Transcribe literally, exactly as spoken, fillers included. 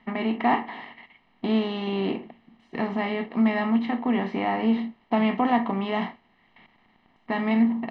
América y, o sea, yo- me da mucha curiosidad ir, también por la comida. También